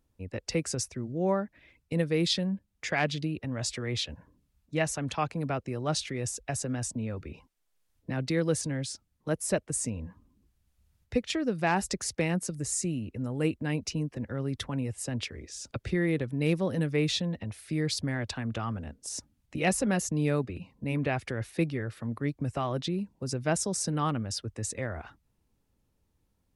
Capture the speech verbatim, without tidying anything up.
that takes us through war, innovation, tragedy, and restoration. Yes, I'm talking about the illustrious S M S Niobe. Now, dear listeners, let's set the scene. Picture the vast expanse of the sea in the late nineteenth and early twentieth centuries, a period of naval innovation and fierce maritime dominance. The S M S Niobe, named after a figure from Greek mythology, was a vessel synonymous with this era.